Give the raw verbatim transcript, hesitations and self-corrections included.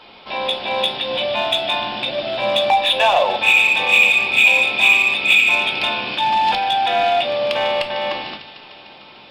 Snow.